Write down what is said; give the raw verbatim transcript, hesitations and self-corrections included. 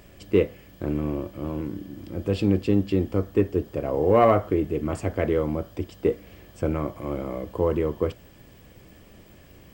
来てあの、うん、私のチンチン取ってと言ったら大泡食いでまさかりを持ってきてその氷を起こして。